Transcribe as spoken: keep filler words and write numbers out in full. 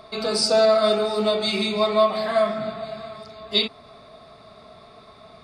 تساءلون به والأرحام